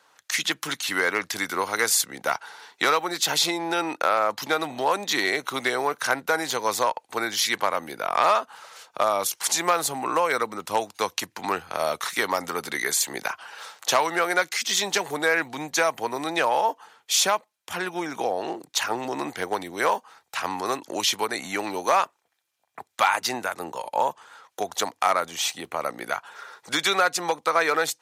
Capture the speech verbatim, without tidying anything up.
퀴즈 풀 기회를 드리도록 하겠습니다. 여러분이 자신 있는 아, 분야는 뭔지 그 내용을 간단히 적어서 보내주시기 바랍니다. 아, 푸짐한 선물로 여러분들 더욱더 기쁨을 아, 크게 만들어드리겠습니다. 좌우명이나 퀴즈 신청 보낼 문자 번호는요. 샵 팔구일공, 장문은 백 원이고요. 단문은 오십 원의 이용료가 빠진다는 거 꼭 좀 알아주시기 바랍니다. 늦은 아침 먹다가 여는